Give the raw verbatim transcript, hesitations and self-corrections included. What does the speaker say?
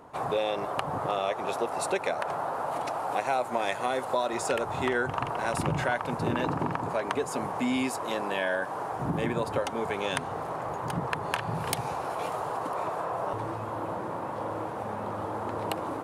then uh, I can just lift the stick out. I have my hive body set up here. I have some attractant in it. If I can get some bees in there, maybe they'll start moving in.